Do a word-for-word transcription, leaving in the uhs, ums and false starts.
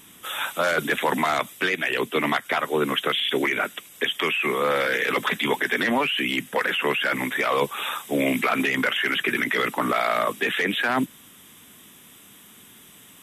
uh, de forma plena y autónoma a cargo de nuestra seguridad. Esto es uh, el objetivo que tenemos y por eso se ha anunciado un plan de inversiones que tienen que ver con la defensa